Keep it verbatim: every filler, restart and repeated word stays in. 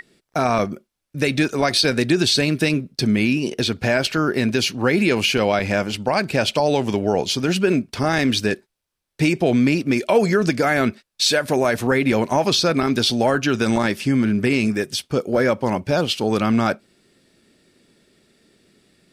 um, they do, like I said, they do the same thing to me as a pastor. And this radio show I have is broadcast all over the world. So there's been times that people meet me. Oh, you're the guy on Set for Life Radio. And all of a sudden I'm this larger than life human being that's put way up on a pedestal that I'm not